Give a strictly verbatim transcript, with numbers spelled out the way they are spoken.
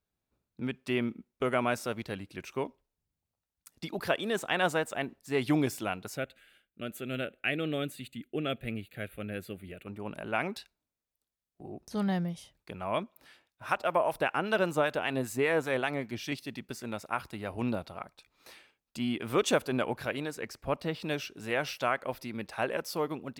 mit dem Bürgermeister Vitali Klitschko. Die Ukraine ist einerseits ein sehr junges Land. Es hat neunzehnhunderteinundneunzig die Unabhängigkeit von der Sowjetunion erlangt. Oh. So nämlich. Genau. Hat aber auf der anderen Seite eine sehr, sehr lange Geschichte, die bis in das achte Jahrhundert ragt. Die Wirtschaft in der Ukraine ist exporttechnisch sehr stark auf die Metallerzeugung und